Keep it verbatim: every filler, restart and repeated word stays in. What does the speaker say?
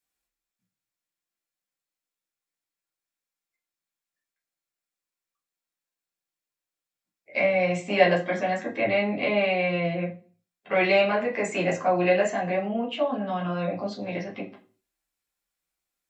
Eh, sí, a las personas que tienen eh, problemas de que sí les coagule la sangre mucho, no, no deben consumir ese tipo.